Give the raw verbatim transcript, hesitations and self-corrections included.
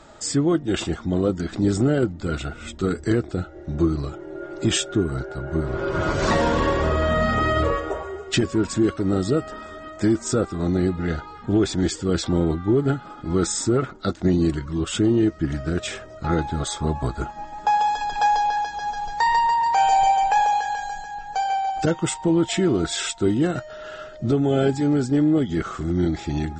Сегодняшних молодых не знают даже, что это было и что это было. Четверть века назад, тридцатого ноября тысяча девятьсот восемьдесят восьмого года, в СССР отменили глушение передач «Радио Свобода». Так уж получилось, что я, думаю, один из немногих в Мюнхене,